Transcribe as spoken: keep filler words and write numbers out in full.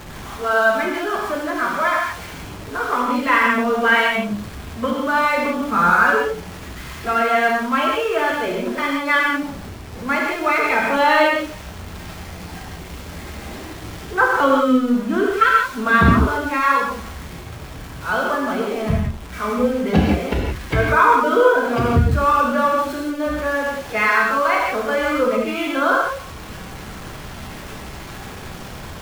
Và mấy đứa học sinh nó học á, nó còn đi làm ngồi bàn, bưng bê, bưng phở, rồi mấy tiệm ăn nhanh, mấy cái quán cà phê. Nó từ dưới thấp mà nó lên cao. Ở bên Mỹ thì hầu như đều vậy. Rồi có một đứa rồi cho vô xin trà toilet, đồ tiêu rồi này kia nữa.